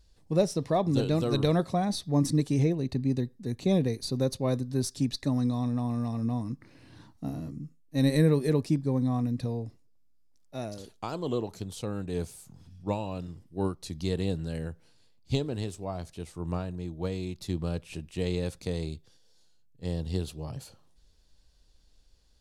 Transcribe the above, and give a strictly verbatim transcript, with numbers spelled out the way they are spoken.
Well, that's the problem. The, the, don- the, the donor class wants Nikki Haley to be their, their candidate, so that's why the, this keeps going on and on and on and on, um, and, it, and it'll it'll keep going on until. Uh, I'm a little concerned if Ron were to get in there. Him and his wife just remind me way too much of J F K and his wife.